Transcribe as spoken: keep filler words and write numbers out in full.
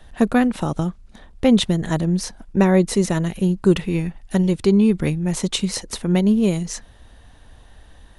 Her grandfather, Benjamin Adams, married Susanna E. Goodhue and lived in Newbury, Massachusetts for many years.